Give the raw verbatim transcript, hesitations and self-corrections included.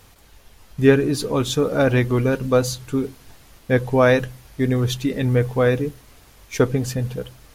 There is also a regular bus to Macquarie University and Macquarie Shopping Centre.